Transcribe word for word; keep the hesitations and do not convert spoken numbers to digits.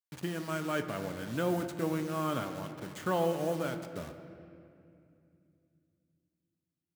in my life. I want to know what's going on. I want control, all that stuff.